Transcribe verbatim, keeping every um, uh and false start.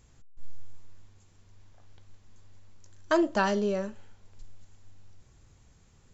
анталия